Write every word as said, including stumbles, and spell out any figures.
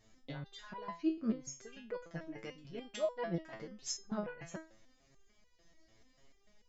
ጉዳዮች ኃላፊ ሚኒስትር ዶክተር ነገሪ ሌንጮ ለአሜሪካ ድምፅ ማብራሪያ ሰጥተዋል።